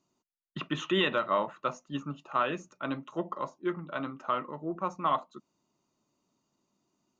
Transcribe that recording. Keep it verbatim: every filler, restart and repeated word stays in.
Ich bestehe darauf, dass dies nicht heißt, einem Druck aus irgendeinem Teil Europas nachzugeben.